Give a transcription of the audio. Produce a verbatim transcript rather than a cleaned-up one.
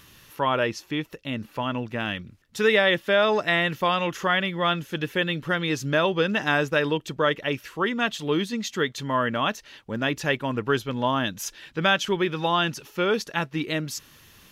Friday's fifth and final game. To the A F L and final training run for defending premiers Melbourne as they look to break a three-match losing streak tomorrow night when they take on the Brisbane Lions. The match will be the Lions' first at the M C